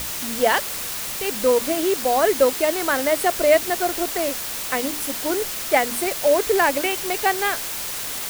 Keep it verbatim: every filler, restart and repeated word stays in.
यात ते दोघेही बॉल डोक्याने मारण्याचा प्रयत्न करत होते आणि चुकून त्यांचे ओठ लागले एकमेकांना.